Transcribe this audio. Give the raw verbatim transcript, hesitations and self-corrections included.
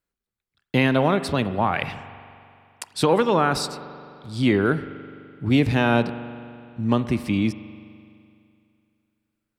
And I want to explain why. So over the last year, we have had monthly fees